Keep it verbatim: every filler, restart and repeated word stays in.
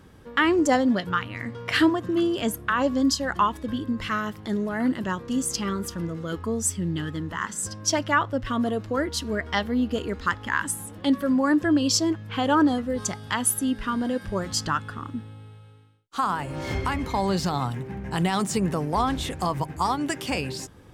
I'm Devin Whitmire. Come with me as I venture off the beaten path and learn about these towns from the locals who know them best. Check out the Palmetto Porch wherever you get your podcasts. And for more information, head on over to s c palmetto porch dot com. Hi, I'm Paula Zahn, announcing the launch of On the Case,